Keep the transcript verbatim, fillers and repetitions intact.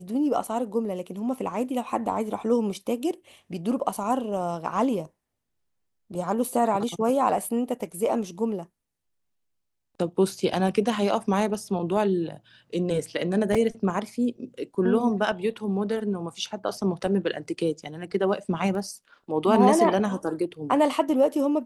بيدوني باسعار الجمله، لكن هم في العادي لو حد عايز يروح لهم مش تاجر بيدوله باسعار آه، عاليه، بيعلوا السعر عليه شويه على اساس ان انت تجزئه مش جمله. طب بصي، انا كده هيقف معايا بس موضوع ال... الناس، لان انا دايره معارفي مم. كلهم بقى بيوتهم مودرن، ومفيش حد اصلا مهتم بالانتيكات، يعني انا كده واقف معايا بس موضوع ما هو الناس اللي انا انا هتارجتهم. انا لحد دلوقتي هم